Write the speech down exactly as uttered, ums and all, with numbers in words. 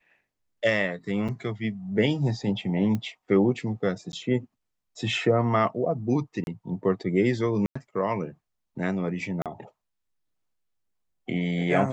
É, tem um que eu vi bem recentemente, foi o último que eu assisti, se chama O Abutre, em português, ou Nightcrawler, né, no original. E é um Legal.